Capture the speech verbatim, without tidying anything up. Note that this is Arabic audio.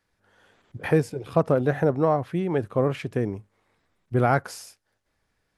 بحيث الخطأ اللي احنا بنقع فيه ما يتكررش تاني. بالعكس،